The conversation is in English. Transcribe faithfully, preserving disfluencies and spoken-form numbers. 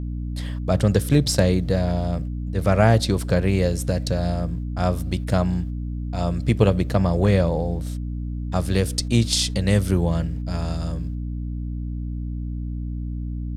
But on the flip side, uh, the variety of careers that um, have become, um, people have become aware of, have left each and everyone um,